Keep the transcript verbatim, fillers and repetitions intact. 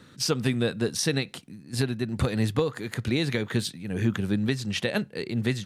something that, that Sinek sort of didn't put in his book a couple of years ago because, you know, who could have envisaged it? And envisaged